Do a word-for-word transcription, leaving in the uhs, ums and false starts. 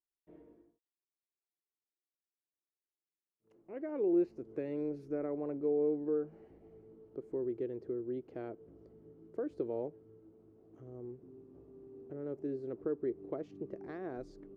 I got a list of things that I want to go over before we get into a recap. First of all, um, I don't know if this is an appropriate question to ask,